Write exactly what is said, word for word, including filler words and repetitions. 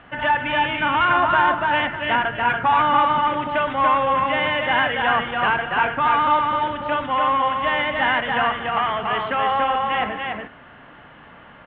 در دکا پوچ موجه دریا در دکا پوچ موجه دریا تازه شد